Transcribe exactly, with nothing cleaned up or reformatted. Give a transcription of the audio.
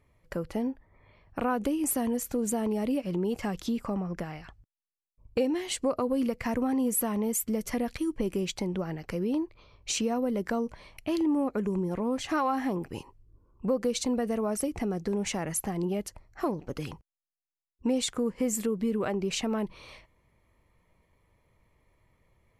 کەوتن ڕادەی زانست و زانیاری علمی تاکی کۆمەڵگایە. ئێمەش بۆ ئەوەی لە کاروانی زانست لە تەرەقی و پێگەیشتن دوانەکەوین شیاوە لەگەڵ علم و علومی ڕۆژ هاواهەنگ بین بۆ گەیشتن بە دەواازەی تەمەدن و شارستانیەت هەوڵ بدەین. مێشک و هزر و بیر و ئەندێشەمان